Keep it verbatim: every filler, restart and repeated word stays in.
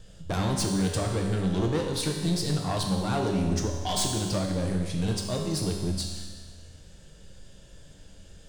balance that we're going to talk about here in a little bit of certain things, and osmolality, which we're also going to talk about here in a few minutes, of these liquids.